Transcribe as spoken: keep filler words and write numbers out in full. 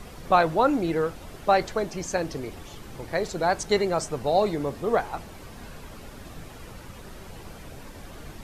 by one meter by twenty centimeters. Okay, so that's giving us the volume of the raft.